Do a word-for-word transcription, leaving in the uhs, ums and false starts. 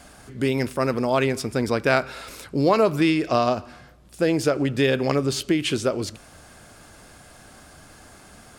being in front of an audience and things like that. One of the uh, things that we did, one of the speeches that was